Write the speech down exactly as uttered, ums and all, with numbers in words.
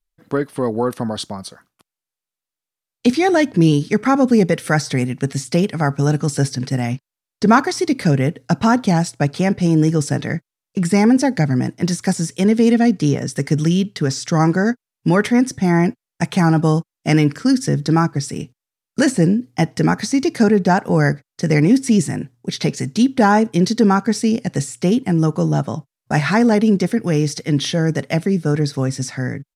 break for a word from our sponsor. If you're like me, you're probably a bit frustrated with the state of our political system today. Democracy Decoded, a podcast by Campaign Legal Center, examines our government and discusses innovative ideas that could lead to a stronger, more transparent, accountable, and inclusive democracy. Listen at democracy decoded dot org to their new season, which takes a deep dive into democracy at the state and local level by highlighting different ways to ensure that every voter's voice is heard.